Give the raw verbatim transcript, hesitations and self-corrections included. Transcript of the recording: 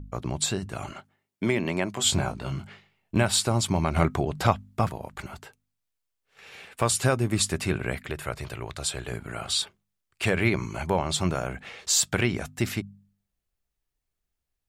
mot sidan, mynningen på snedden, nästan som om man höll på att tappa vapnet. Fast Teddy visste tillräckligt för att inte låta sig luras. Kerim var en sån där spretig fi-